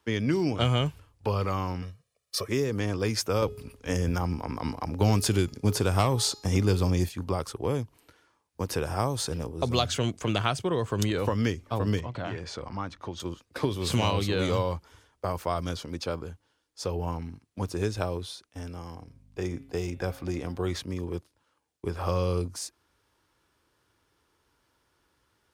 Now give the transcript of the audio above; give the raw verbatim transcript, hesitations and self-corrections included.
me a new one. Uh-huh. But um, so yeah, man, laced up, and I'm I'm I'm going to the went to the house, and he lives only a few blocks away. Went to the house, and it was a blocks um, from from the hospital or from you? From me, oh, from me. Okay. Yeah. So mind you, Coach was Coach was small. small so yeah. We all about five minutes from each other. So um, went to his house, and um, they they definitely embraced me with with hugs.